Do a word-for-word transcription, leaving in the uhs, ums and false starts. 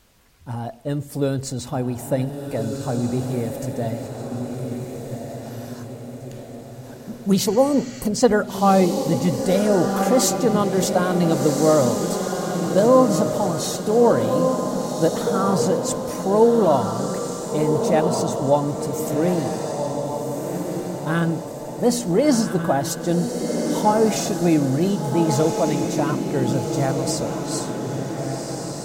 uh, influences how we think and how we behave today. We shall then consider how the Judeo-Christian understanding of the world builds upon a story that has its prologue in Genesis one to three. And this raises the question, how should we read these opening chapters of Genesis?